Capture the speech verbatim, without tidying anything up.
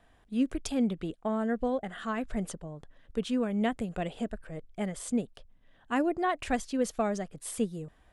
You pretend to be honorable and high-principled, but you are nothing but a hypocrite and a sneak. I would not trust you as far as I could see you.